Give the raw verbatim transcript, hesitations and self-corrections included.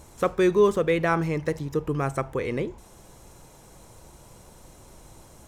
sappo e goho so ɓeydama hen tati tottuma sappo e nayyi